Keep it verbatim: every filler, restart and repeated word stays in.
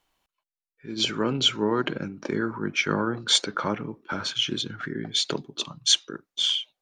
His runs roared and there were jarring staccato passages and furious double-time spurts.